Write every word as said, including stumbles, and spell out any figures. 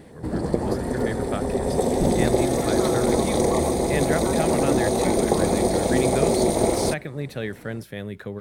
All of your favorite podcasts. And leave a five-star review. And drop a comment on there, too. I really enjoy reading those. And secondly, tell your friends, family, coworkers,